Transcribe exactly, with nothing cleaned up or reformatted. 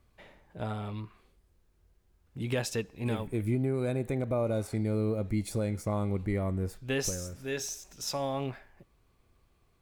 Um, you guessed it. You know, if, if you knew anything about us, you knew a beach slang song would be on this. This playlist. This song